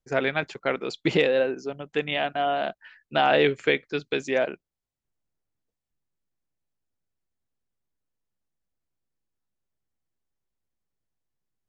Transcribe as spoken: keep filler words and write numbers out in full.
Salen al chocar dos piedras, eso no tenía nada, nada de efecto especial.